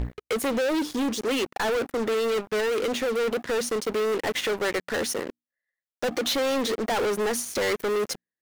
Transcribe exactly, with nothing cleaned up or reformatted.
it's a very huge leap. I went from being a very introverted person to being an extroverted person. But the change that was necessary for me to